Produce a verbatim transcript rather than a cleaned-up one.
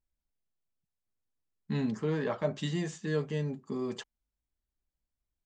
음, 그 약간 비즈니스적인 그